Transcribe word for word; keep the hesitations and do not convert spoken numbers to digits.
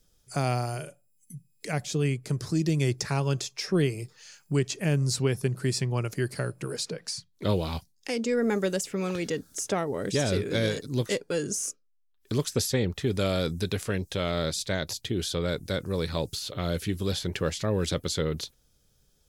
uh, actually completing a talent tree, which ends with increasing one of your characteristics. Oh, wow. I do remember this from when we did Star Wars, yeah, too. Uh, it, looks, it was... It looks the same, too, the the different uh, stats, too, so that, that really helps. Uh, if you've listened to our Star Wars episodes,